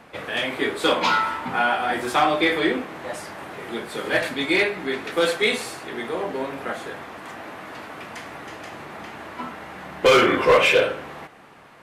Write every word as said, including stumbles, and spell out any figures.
Okay, thank you. So, uh, is the sound okay for you? Yes. Okay, good. So let's begin with the first piece. Here we go, Bone Crusher. Bone Crusher.